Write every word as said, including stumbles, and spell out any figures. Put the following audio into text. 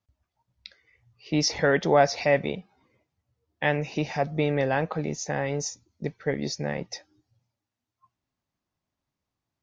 His heart was heavy, and he had been melancholy since the previous night.